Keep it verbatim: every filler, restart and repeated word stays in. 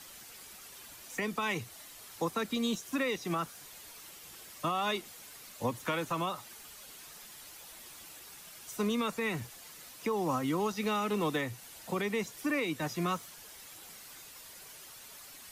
先輩、お先に失礼します。はーい、お疲れ様。すみません。今日は用事があるので、これで失礼いたします。